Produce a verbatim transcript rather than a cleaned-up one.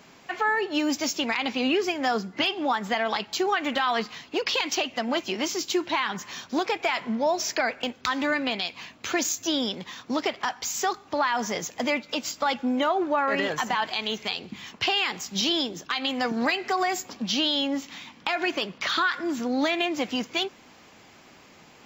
Never used a steamer, and if you're using those big ones that are like two hundred dollars, you can't take them with you. This is two pounds. Look at that wool skirt in under a minute. Pristine. Look at uh, silk blouses. There, it's like no worry about anything. Pants, jeans. I mean, the wrinklest jeans, everything. Cottons, linens. If you think